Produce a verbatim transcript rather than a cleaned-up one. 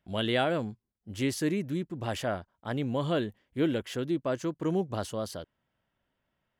मलयाळम, जेसरी द्वीप भाशा आनी महल ह्यो लक्षद्वीपाच्यो प्रमुख भासो आसात.